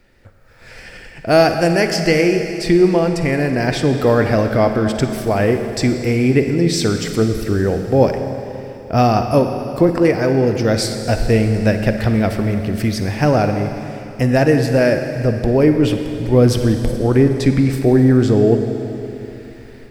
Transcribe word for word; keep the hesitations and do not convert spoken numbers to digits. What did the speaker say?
Uh, the next day, two Montana National Guard helicopters took flight to aid in the search for the three-year-old boy. Uh, oh, quickly, I will address a thing that kept coming up for me and confusing the hell out of me, and that is that the boy was was reported to be four years old.